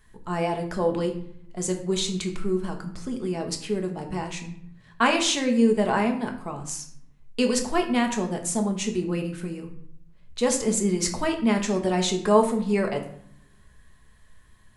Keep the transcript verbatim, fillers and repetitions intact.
I added coldly, as if wishing to prove how completely I was cured of my passion. I assure you that I am not cross. It was quite natural that someone should be waiting for you, just as it is quite natural that I should go from here at